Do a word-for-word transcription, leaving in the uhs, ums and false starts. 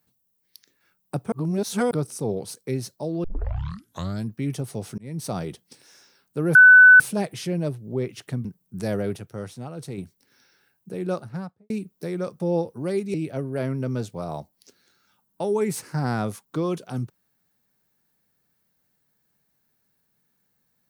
A person's good thoughts is always and beautiful from the inside, the reflection of which can their outer personality. They look happy, they look bored, radiate around them as well. Always have good and